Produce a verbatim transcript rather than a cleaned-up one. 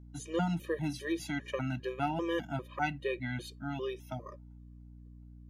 is known for his research on the development of Heidegger's early thought.